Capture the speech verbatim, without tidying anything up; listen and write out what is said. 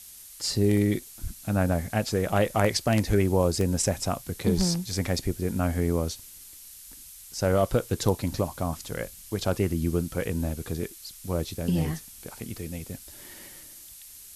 to... Oh, no, no. Actually, I, I explained who he was in the setup because mm-hmm. just in case people didn't know who he was. So I put the talking clock after it, which ideally you wouldn't put in there because it's words you don't yeah. need. But I think you do need it.